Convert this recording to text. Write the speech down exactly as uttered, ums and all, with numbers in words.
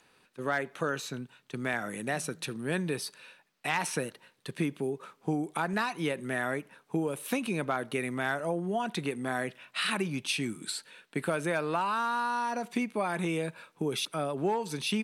the right person to marry. And that's a tremendous asset to people who are not yet married, who are thinking about getting married or want to get married. How do you choose? Because there are a lot of people out here who are uh, wolves in sheep